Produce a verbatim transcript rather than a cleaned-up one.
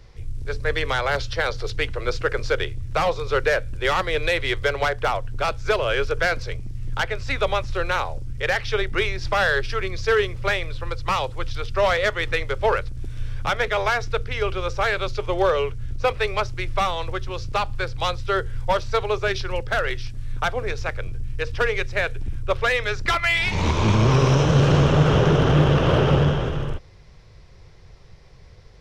This may be my last chance to speak from this stricken city. Thousands are dead. The Army and Navy have been wiped out. Godzilla is advancing. I can see the monster now. It actually breathes fire, shooting searing flames from its mouth, which destroy everything before it. I make a last appeal to the scientists of the world. Something must be found which will stop this monster, or civilization will perish. I've only a second. It's turning its head. The flame is coming!